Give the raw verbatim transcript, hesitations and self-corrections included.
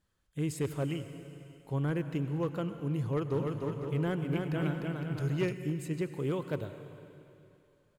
ᱮᱭ ᱥᱮᱯᱷᱟᱞᱤ, ᱠᱚᱱᱟᱨᱮ ᱛᱤᱸᱜᱩ ᱟᱠᱟᱱ ᱩᱱᱤ ᱦᱚᱲ ᱫᱚ ᱮᱱᱟᱱ ᱢᱤᱫ ᱴᱟᱲᱟᱝ ᱫᱷᱩᱨᱤᱭᱟᱹ ᱤᱧ ᱥᱮᱡᱮ ᱠᱚᱭᱚᱜ ᱟᱠᱟᱫᱟ ᱾